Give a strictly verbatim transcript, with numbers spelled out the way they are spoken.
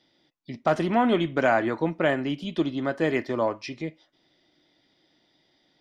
Il patrimonio librario comprende i titoli di materie teologiche,